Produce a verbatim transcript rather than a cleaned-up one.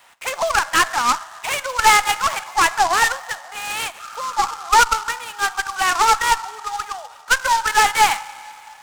พี่พูดแบบนั้นเหรอพี่ดูแลไงก็เห็นขวัญแบบว่ารู้สึกดีกูบอกว่ามึงไม่มีเงินมาดูแลพ่อแม่กูดูอยู่ก็ดูไปเลยเด็